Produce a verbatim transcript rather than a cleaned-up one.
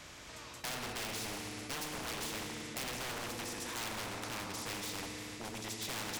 elevation, inspiration, and as always, this is high-level conversation where we just challenge